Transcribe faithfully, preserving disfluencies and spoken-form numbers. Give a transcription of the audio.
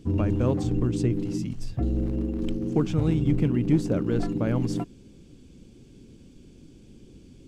by belts or safety seats. Fortunately, you can reduce that risk by almost